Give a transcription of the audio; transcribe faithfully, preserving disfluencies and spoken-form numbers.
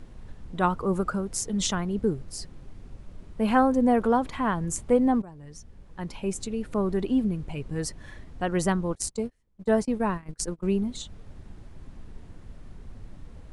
dark overcoats and shiny boots. They held in their gloved hands thin umbrellas and hastily folded evening papers that resembled stiff, dirty rags of greenish,